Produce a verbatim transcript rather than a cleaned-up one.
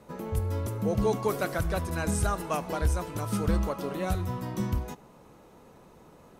Okokota katikati na zamba par exemple na forêt équatoriale